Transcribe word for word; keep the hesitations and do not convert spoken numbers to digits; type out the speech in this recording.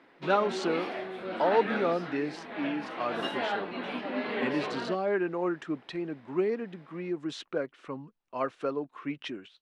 Now, sir, all beyond this is artificial, and is desired in order to obtain a greater degree of respect from our fellow creatures.